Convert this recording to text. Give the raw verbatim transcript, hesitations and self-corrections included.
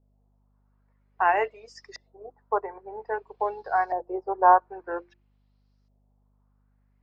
All dies geschieht vor dem Hintergrund einer desolaten Wirtschaft.